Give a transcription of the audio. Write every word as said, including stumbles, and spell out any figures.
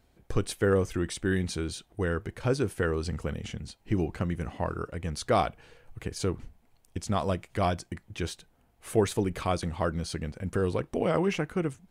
puts Pharaoh through experiences where, because of Pharaoh's inclinations, he will come even harder against God. Okay, so it's not like God's just forcefully causing hardness against, and Pharaoh's like, boy, I wish I could have